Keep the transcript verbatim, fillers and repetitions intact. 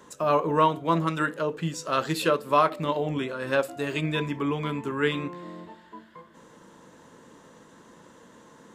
Uh, around one hundred L Ps are Richard Wagner only. I have Der Ring der Nibelungen, The Ring,